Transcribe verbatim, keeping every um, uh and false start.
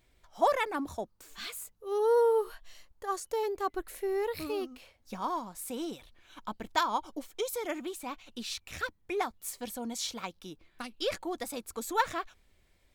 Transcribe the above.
Horan am Kopf. Was? Uh, das tönt aber gefürchtig. Mm. Ja, sehr. Aber da, auf unserer Wiese, ist kein Platz für so ein Schleiki. Nein. Ich gehe das jetzt suchen